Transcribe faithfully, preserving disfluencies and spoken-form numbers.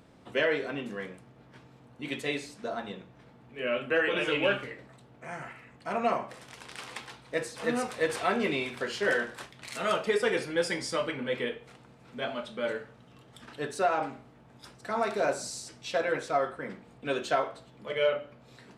Very onion ring. You can taste the onion. Yeah, it's very onion. Is it working? I don't know. It's it's know. it's oniony for sure. I don't know. It tastes like it's missing something to make it that much better. It's um, it's kind of like a cheddar and sour cream. You know the chow. Like a